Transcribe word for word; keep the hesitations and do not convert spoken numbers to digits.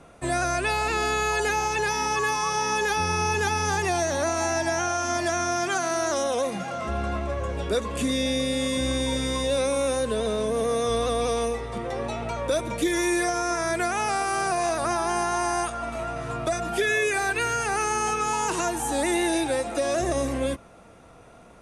ببكي أنا ببكي أنا ببكي أنا وحزين الدهر